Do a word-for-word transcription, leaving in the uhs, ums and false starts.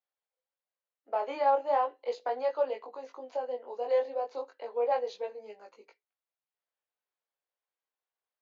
Badira, ordea, Espainiako lekuko hizkuntza den udalerri batzuk egoera desberdinengatik.